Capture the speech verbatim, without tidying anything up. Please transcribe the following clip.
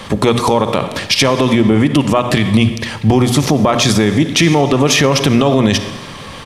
покоят хората. Щял да ги обяви до два-три дни. Борисов обаче заяви, че имал да върши още много неща.